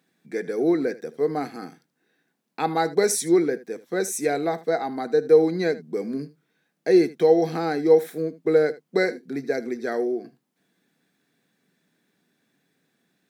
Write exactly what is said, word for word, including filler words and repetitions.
geɖewo le teƒe ma hã. Amagbe siwo le teƒe sia la ƒe amadedewo nye gbemu eye tɔwo hã yɔ fũu kple kpe glidzaglidzawo.